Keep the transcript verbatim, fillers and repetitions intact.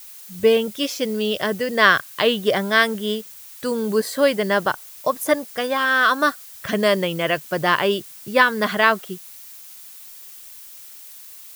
ꯕꯦꯡꯛꯀꯤ ꯁꯤꯟꯃꯤ ꯑꯗꯨꯅ ꯑꯩꯒꯤ ꯑꯉꯥꯡꯒꯤ ꯇꯨꯡꯕꯨ ꯁꯣꯏꯗꯅꯕ ꯑꯣꯞꯁꯟ ꯀꯌꯥ ꯑꯃ ꯈꯟꯅ ꯅꯩꯅꯔꯛꯄꯗ ꯑꯩ ꯌꯥꯝꯅ ꯍꯔꯥꯎꯈꯤ ꯫